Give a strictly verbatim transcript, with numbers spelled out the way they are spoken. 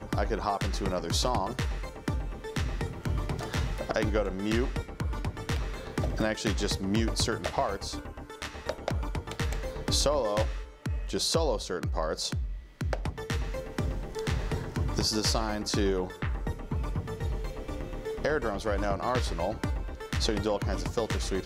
I could hop into another song. I can go to mute and actually just mute certain parts. Solo, just solo certain parts. This is assigned to air drums right now in Arsenal, so you can do all kinds of filter sweeps.